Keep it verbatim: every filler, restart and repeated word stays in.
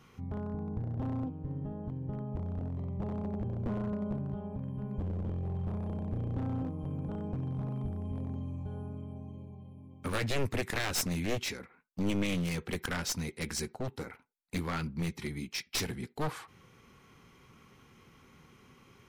В один прекрасный вечер не менее прекрасный экзекутор Иван Дмитриевич Червяков